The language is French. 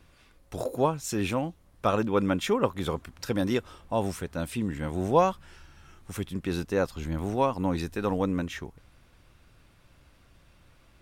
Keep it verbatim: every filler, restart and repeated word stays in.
Pourquoi ces gens parlaient de one-man show alors qu'ils auraient pu très bien dire « Oh, vous faites un film, je viens vous voir. Vous faites une pièce de théâtre, je viens vous voir. » Non, ils étaient dans le one-man show.